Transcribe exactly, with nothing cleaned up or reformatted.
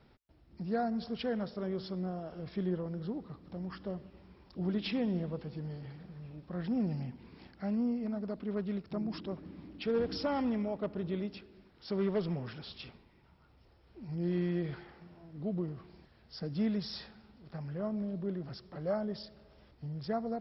Я не случайно остановился на филированных звуках, потому что увлечение вот этими упражнениями, они иногда приводили к тому, что человек сам не мог определить свои возможности. И губы садились, утомленные были, воспалялись, и нельзя было